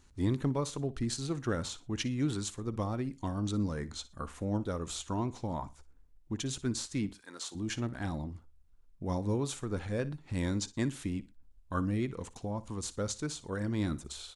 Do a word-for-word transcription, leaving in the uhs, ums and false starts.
The incombustible pieces of dress, which he uses for the body, arms, and legs, are formed out of strong cloth, which has been steeped in a solution of alum, while those for the head, hands, and feet are made of cloth of asbestos or amianthus.